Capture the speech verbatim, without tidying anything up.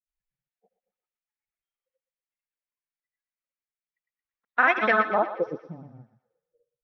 I don't love this camera.